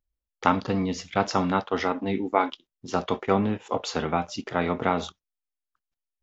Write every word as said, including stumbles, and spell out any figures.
"Tamten nie zwracał na to żadnej uwagi, zatopiony w obserwacji krajobrazu."